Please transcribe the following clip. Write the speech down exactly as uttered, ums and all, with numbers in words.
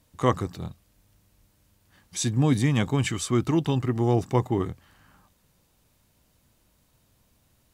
Как это? В седьмой день, окончив свой труд, он пребывал в покое.